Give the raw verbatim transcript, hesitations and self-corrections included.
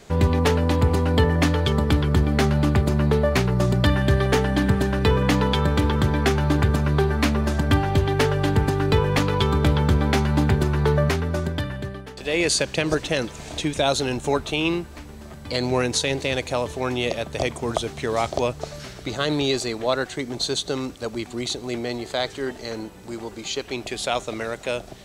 Today is September tenth, two thousand fourteen, and we're in Santa Ana, California at the headquarters of Pure Aqua. Behind me is a water treatment system that we've recently manufactured and we will be shipping to South America